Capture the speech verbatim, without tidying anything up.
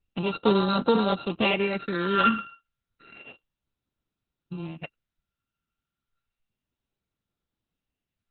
El descubrimiento universitario de su vida.